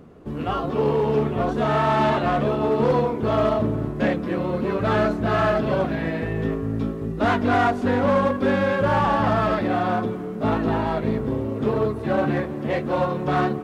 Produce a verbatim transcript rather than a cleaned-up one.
L'autunno sarà lungo e più di una stagione, la classe operaia dalla rivoluzione e combatterà.